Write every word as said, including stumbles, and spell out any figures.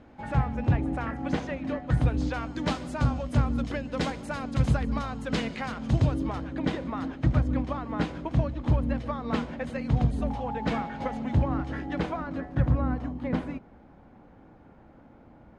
Times and night times, but shade over sunshine. Throughout time, all times have been the right time to recite mine to mankind. Who wants mine? Come get mine. You best combine mine before you cross that fine line and say who's so called inclined. Press rewind. You're fine if you're blind, you can't see.